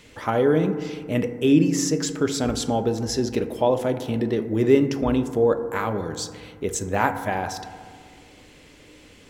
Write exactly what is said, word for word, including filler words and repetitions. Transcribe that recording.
hiring, and eighty-six percent of small businesses get a qualified candidate within twenty-four hours. It's that fast.